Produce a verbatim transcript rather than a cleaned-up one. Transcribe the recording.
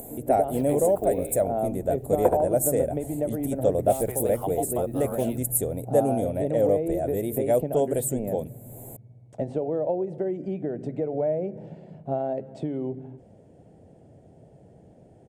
In Europa iniziamo quindi dal Corriere della Sera. Il titolo d'apertura è questo: le condizioni dell'Unione Europea, verifica a ottobre sui conti. And so we're always very eager to get away uh, to